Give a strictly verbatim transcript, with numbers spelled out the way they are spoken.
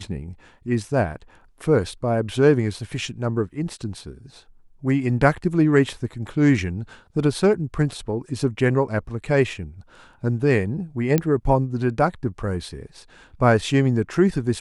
reasoning is that, first, by observing a sufficient number of instances, we inductively reach the conclusion that a certain principle is of general application, and then we enter upon the deductive process by assuming the truth of this